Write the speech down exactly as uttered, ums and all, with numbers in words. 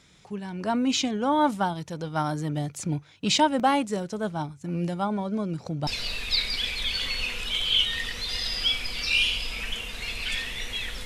כולם, גם מי שלא עבר את הדבר הזה בעצמו. אישה ובית זה אותו דבר, זה דבר מאוד מאוד מחובר.